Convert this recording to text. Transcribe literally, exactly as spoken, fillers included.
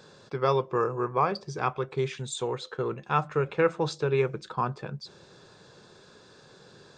Developer revised his application source code after a careful study of its contents.